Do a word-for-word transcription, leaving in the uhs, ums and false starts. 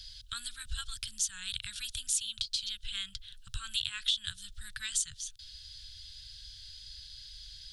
On the Republican side, everything seemed to depend upon the action of the progressives.